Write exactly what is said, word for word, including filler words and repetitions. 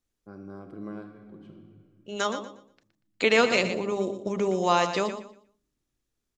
Ah, nada, primera vez que escucho. ¿No? Creo que es uru- uruguayo.